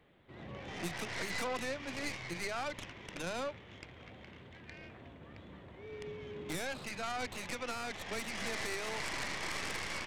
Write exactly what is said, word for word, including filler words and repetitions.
He's caught him, is he? Is he out? No. Yes, he's out, he's given out, waiting for the appeal.